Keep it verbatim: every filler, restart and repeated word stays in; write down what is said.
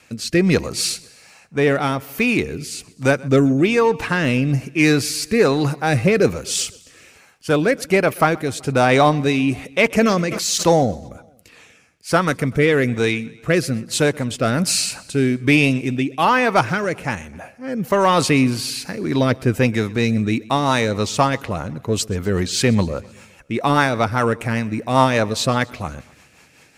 stimulus. There are fears that the real pain is still ahead of us. So let's get a focus today on the economic storm. Some are comparing the present circumstance to being in the eye of a hurricane. And for Aussies, hey, we like to think of being in the eye of a cyclone. Of course, they're very similar. The eye of a hurricane, the eye of a cyclone.